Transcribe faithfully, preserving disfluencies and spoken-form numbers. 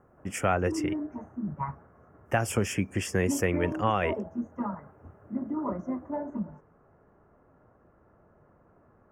neutrality. That's what Sri Krishna is saying when I